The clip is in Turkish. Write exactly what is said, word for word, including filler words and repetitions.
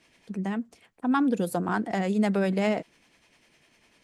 şekilde. Tamamdır o zaman. Ee, yine böyle